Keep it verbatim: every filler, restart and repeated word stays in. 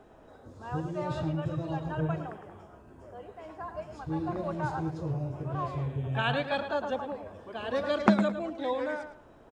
कार्यकर्ता जपून कार्यकर्ते जपून ठेवणं